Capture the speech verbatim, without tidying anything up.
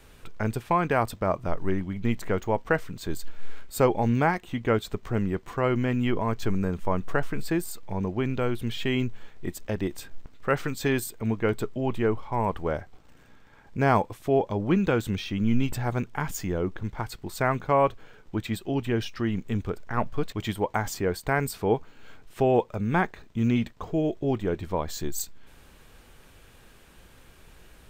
And to find out about that, really, we need to go to our preferences. So on Mac, you go to the Premiere Pro menu item and then find Preferences. On a Windows machine, it's Edit, Preferences, and we'll go to Audio Hardware. Now, for a Windows machine, you need to have an ASIO compatible sound card, which is Audio Stream Input Output, which is what ASIO stands for. For a Mac, you need Core Audio devices.